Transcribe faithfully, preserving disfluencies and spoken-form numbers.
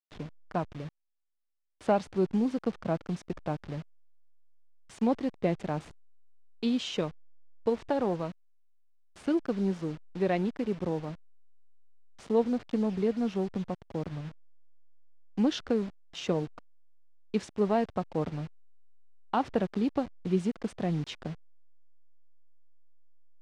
Капли. Царствует музыка в кратком спектакле. Смотрит пять раз. И еще. Полвторого. Ссылка внизу. Вероника Реброва. Словно в кино бледно-желтым попкорном. Мышкою, щелк. И всплывает покорно. Автора клипа, визитка-страничка.